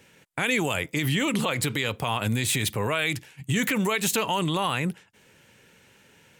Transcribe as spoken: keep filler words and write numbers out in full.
Anyway, if you'd like to be a part in this year's parade, you can register online